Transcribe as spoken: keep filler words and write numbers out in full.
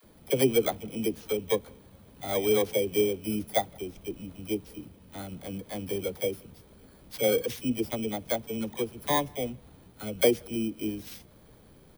because it's like an index for a book, uh, we'll also, there are these chapters that you can get to, um, and, and their locations. So a seed is something like that. And of course the transform uh, basically is